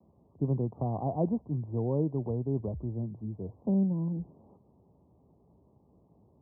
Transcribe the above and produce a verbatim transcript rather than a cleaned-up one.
even their trial. I, I just enjoy the way they represent Jesus. Amen.